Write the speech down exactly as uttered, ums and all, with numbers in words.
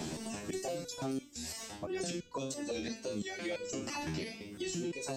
일단 참 버려질 것은 더 이랬던 이야기가 좀 다르게 예수님께서